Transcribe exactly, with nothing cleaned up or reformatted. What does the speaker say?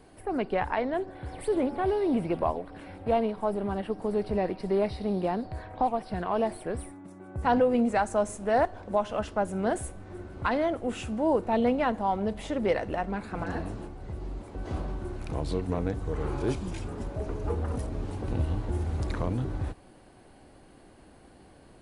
aka, aynan sizning tanlovingizga bog'liq. Ya'ni hozir mana shu ko'zochlar ichida yashiringan qog'ozchani olasiz. Tanlovingiz asosida bosh oshpazimiz aynan ushbu tanlangan taomni pishirib beradilar. Marhamat. Hozir mana ko'raylik. Qani?